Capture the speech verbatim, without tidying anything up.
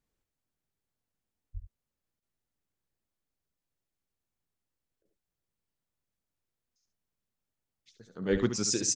Bah écoute, c'est